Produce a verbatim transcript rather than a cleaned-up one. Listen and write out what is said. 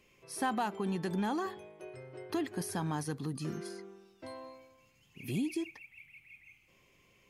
Собаку не догнала, только сама заблудилась. Видит,